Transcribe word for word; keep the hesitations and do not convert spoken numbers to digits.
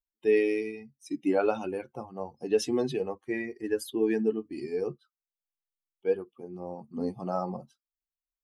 de si tira las alertas o no. Ella sí mencionó que ella estuvo viendo los videos, pero pues no, no dijo nada más.